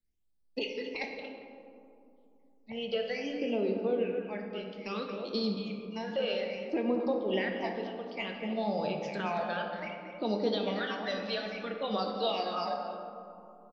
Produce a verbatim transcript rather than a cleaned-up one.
Sí, yo te dije que lo vi por, por TikTok y no sé, fue muy popular, tal vez porque era como extravagante, como que llamaba la atención por cómo actuaba.